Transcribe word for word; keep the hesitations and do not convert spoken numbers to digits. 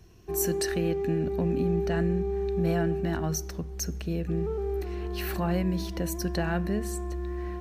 zu treten, um ihm dann mehr und mehr Ausdruck zu geben. Ich freue mich, dass du da bist.